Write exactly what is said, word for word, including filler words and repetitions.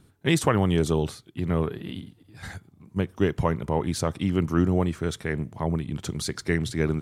And he's twenty-one years old. You know, he make a great point about Isak. Even Bruno, when he first came, how many, you know, it took him six games to get in,